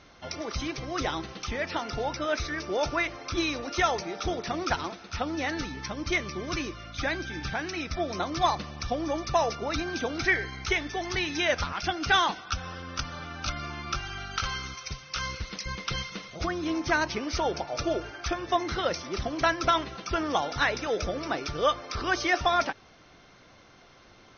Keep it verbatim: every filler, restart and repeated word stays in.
护其抚养，学唱国歌失国徽，义务教育促成长，成年里程见独立，选举权利不能忘，从容报国英雄志，建功立业打胜仗。婚姻家庭受保护，春风贺喜同担当，尊老爱幼弘美德，和谐发展。